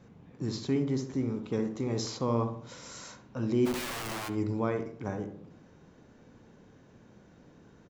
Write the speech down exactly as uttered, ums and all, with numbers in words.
the strangest thing okay I think I saw a lady in white like